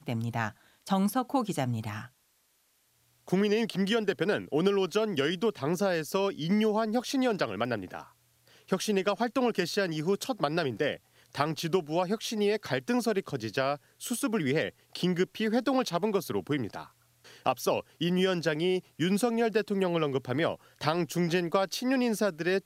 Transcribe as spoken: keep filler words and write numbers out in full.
됩니다. 정석호 기자입니다. 국민의힘 김기현 대표는 오늘 오전 여의도 당사에서 인요한 혁신위원장을 만납니다. 혁신위가 활동을 개시한 이후 첫 만남인데 당 지도부와 혁신위의 갈등설이 커지자 수습을 위해 긴급히 회동을 잡은 것으로 보입니다. 앞서 인 위원장이 윤석열 대통령을 언급하며 당 중진과 친윤 인사들의